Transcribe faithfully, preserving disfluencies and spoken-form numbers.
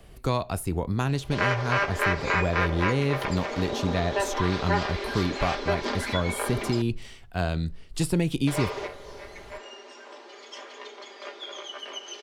got, I see what management they have, I see where they live, not literally their street, I'm not a creep, but like as far as city, um, just to make it easier.